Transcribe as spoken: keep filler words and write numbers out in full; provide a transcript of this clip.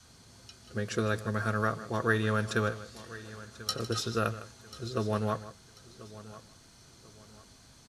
to make sure that I can run my one hundred watt radio into it. So this is a this is a one watt.